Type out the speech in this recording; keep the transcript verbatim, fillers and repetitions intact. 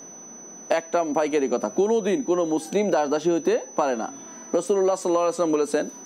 একটা পাইকারি কথা, কোনোদিন কোনো মুসলিম দাস দাসী হইতে পারে না। রাসূলুল্লাহ সাল্লাল্লাহু আলাইহি ওয়াসাল্লাম বলেছেন